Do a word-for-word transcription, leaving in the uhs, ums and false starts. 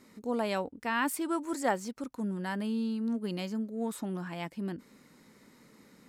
गलायाव गासैबो बुरजा जिफोरखौ नुनानै मुगैनायजों गसंनो हायाखैमोन।